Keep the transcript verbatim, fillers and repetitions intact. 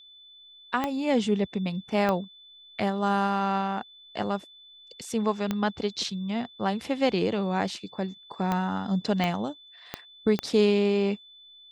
Aí a Júlia Pimentel, ela, ela se envolveu numa tretinha lá em fevereiro, eu acho que com a, com a Antonella, porque